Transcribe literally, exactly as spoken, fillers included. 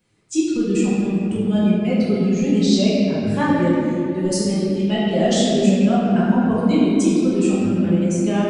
Titre de champion du tournoi des maîtres de jeu d'échecs à Prague. De nationalité malgache, le jeune homme a remporté le titre de champion de Madagascar